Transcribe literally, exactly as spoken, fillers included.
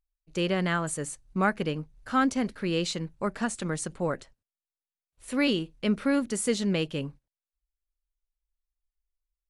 data analysis, marketing, content creation, or customer support. three. Improve decision-making.